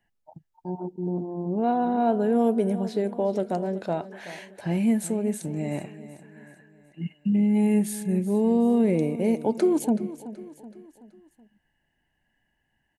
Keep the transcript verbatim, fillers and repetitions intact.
うーん、わあ、土曜日に補習校とかなんか大変そうですね。えー、すごい。え、お父さん、